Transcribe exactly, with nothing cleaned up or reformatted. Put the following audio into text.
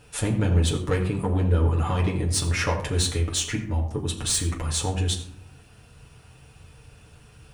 Faint memories of breaking a window and hiding in some shop to escape a street mob that was pursued by soldiers.